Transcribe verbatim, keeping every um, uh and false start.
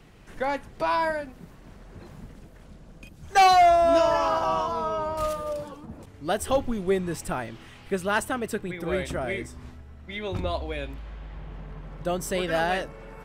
Guys, Byron! No! No! Let's hope we win this time. Because last time it took me we three win. tries. We, we will not win. Don't say that. Win.